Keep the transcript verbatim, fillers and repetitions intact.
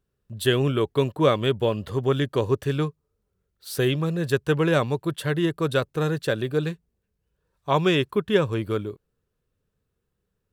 ଯେଉଁ ଲୋକଙ୍କୁ ଆମେ ବନ୍ଧୁ ବୋଲି କହୁଥିଲୁ, ସେଇମାନେ ଯେତେବେଳେ ଆମକୁ ଛାଡ଼ି ଏକ ଯାତ୍ରାରେ ଚାଲିଗଲେ, ଆମେ ଏକୁଟିଆ ହୋଇଗଲୁ।